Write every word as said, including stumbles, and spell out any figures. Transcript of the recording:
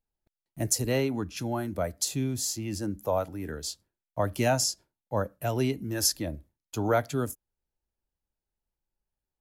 And today we're joined by two seasoned thought leaders. Our guests are Elliot Miskin, Director of